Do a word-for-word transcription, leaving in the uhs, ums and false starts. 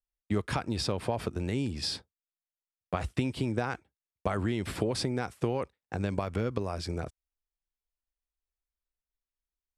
you're cutting yourself off at the knees by thinking that, by reinforcing that thought, and then by verbalizing that.